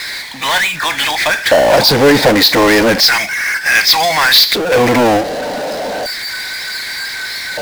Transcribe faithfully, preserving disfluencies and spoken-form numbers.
bloody good little folk tale. It's a very funny story, and it's um, it's almost a little